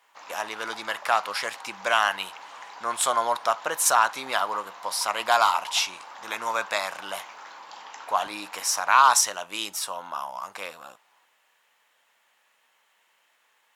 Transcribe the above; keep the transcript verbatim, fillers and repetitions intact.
a livello di mercato certi brani non sono molto apprezzati, mi auguro che possa regalarci delle nuove perle, quali che sarà, se la vi, insomma, o anche